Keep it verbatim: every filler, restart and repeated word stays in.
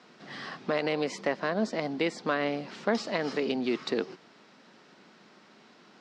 My name is Stefanus and this is my first entry in YouTube.